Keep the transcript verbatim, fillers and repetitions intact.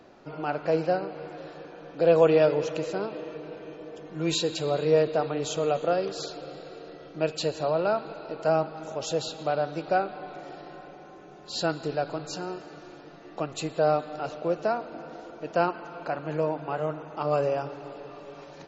Markaida, Gregoria Guzkiza, Luis Etxebarria eta Marisola Praiz, Mertxe Zabala eta Joses Barandika, Santi Lakontza, Conchita Azkueta eta Carmelo Maron Abadea.